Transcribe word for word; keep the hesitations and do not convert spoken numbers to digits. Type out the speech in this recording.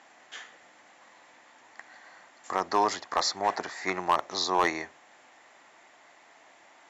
продолжить просмотр фильма зои